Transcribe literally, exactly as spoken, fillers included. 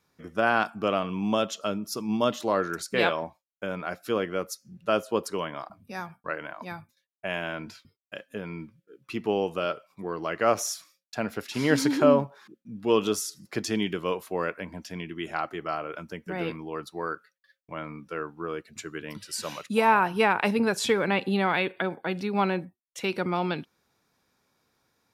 that, but on much on some much larger scale. Yep. And I feel like that's that's what's going on yeah. right now. Yeah. And and people that were like us ten or fifteen years ago will just continue to vote for it and continue to be happy about it and think they're right. doing the Lord's work when they're really contributing to so much. Yeah, more. yeah, I think that's true. And I, you know, I, I, I do want to take a moment